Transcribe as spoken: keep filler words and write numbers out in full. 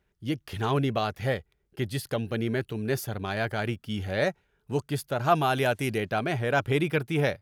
یہ گھناؤنی بات ہے کہ جس کمپنی میں تم نے سرمایہ کاری کی ہے وہ کس طرح مالیاتی ڈیٹا میں ہیرا پھیری کرتی ہے۔